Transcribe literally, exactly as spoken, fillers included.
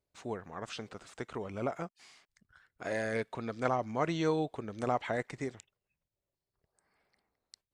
فور، معرفش انت تفتكره ولا لأ. آه كنا بنلعب ماريو، كنا بنلعب حاجات كتير.